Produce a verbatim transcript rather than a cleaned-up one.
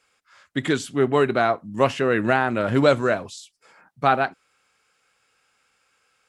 because we're worried about Russia, Iran, or whoever else. Bad act.